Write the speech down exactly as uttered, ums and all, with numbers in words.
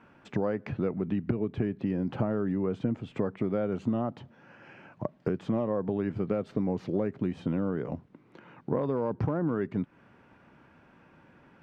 strike that would debilitate the entire U S infrastructure. That is not, it's not our belief that that's the most likely scenario. Rather, our primary concern